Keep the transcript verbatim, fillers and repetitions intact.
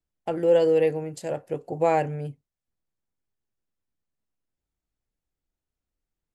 allora dovrei cominciare a preoccuparmi.